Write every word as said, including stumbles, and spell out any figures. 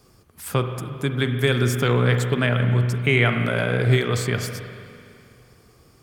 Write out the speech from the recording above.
För att det blir väldigt stor exponering mot en eh, hyresgäst.